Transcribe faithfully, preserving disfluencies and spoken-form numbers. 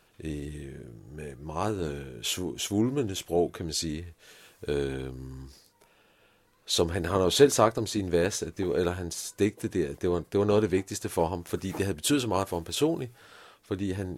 øh, med meget øh, svulmende sprog, kan man sige. Øh, som han har jo selv sagt om sin vers, at det var, eller hans digte der, det var, det var noget af det vigtigste for ham, fordi det havde betydet så meget for ham personligt, fordi han